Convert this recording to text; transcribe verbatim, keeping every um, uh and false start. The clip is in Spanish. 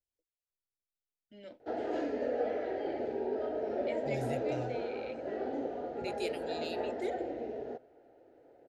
No, es de El de pa... juguete. ¿Y tiene un límite?